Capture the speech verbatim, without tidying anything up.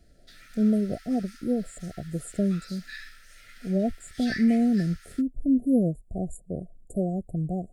when they were out of earshot of the stranger. "Watch that man and keep him here if possible, till I come back."